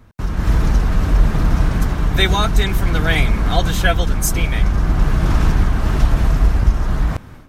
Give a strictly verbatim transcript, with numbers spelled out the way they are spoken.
They walked in from the rain, all disheveled and steaming.